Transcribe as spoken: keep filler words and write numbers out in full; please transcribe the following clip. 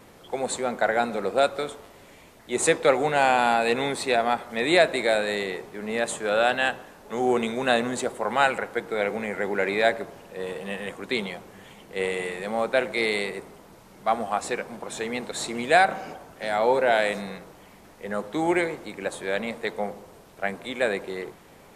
cómo se iban cargando los datos, y excepto alguna denuncia más mediática de, de Unidad Ciudadana, no hubo ninguna denuncia formal respecto de alguna irregularidad que, eh, en el escrutinio. Eh, de modo tal que vamos a hacer un procedimiento similar eh, ahora en, en octubre, y que la ciudadanía esté con, tranquila de que